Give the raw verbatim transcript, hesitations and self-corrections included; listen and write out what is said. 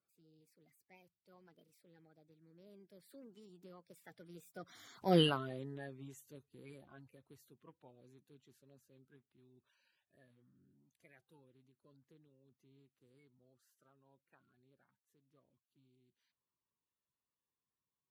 sull'aspetto, magari sulla moda del momento, su un video che è stato visto online, visto che anche a questo proposito ci sono sempre più ehm, creatori di contenuti che mostrano cani, razze, giochi.